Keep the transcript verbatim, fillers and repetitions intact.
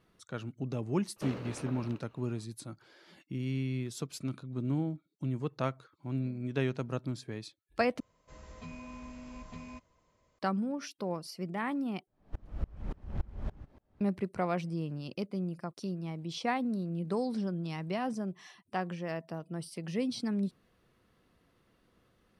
скажем, удовольствий, если можно так выразиться. И, собственно, как бы, ну, у него так, он не дает обратную связь. Поэтому тому, что свидание времяпрепровождение. Это никакие не обещания, не должен, не обязан. Также это относится к женщинам.